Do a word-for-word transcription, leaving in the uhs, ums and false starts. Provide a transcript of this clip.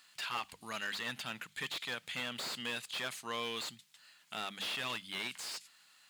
top runners: Anton Krupicka, Pam Smith, Jeff Rose, uh, Michelle Yates,